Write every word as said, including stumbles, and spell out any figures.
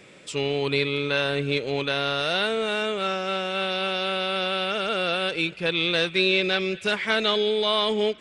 رسول الله أولئك الذين امتحن الله